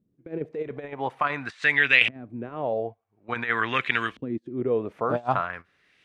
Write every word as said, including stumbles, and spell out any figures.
been if they'd have been able to find the singer they have now when they were looking to replace Udo the first yeah. time.